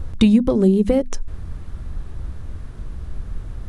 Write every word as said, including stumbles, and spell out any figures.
Do you believe it?